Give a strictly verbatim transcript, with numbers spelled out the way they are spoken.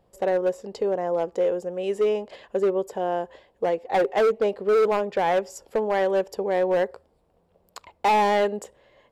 that I listened to, and I loved it. It was amazing. I was able to, like, I, I would make really long drives from where I live to where I work, and